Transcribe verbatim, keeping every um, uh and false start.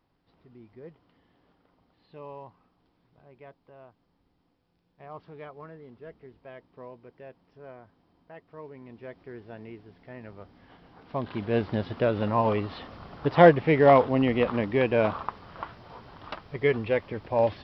to be good. So I got uh, I also got one of the injectors back probed, but that uh, back probing injectors on these is kind of a funky business. It doesn't always, it's hard to figure out when you're getting a good uh, a good injector pulse.